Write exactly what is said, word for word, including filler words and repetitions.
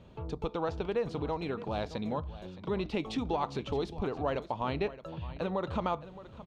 to put the rest of it in, so we don't need our glass anymore. We're going to take two blocks of choice, put it right up behind it, and then we're going to come out